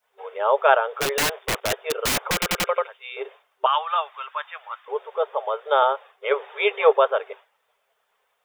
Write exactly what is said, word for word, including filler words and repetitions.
गुन्यांवकारांकडल्यान स्वताची राखण करपा खातीर पावलां उखलपाचें म्हत्व तुका समजना हें वीट येवपा सारकें.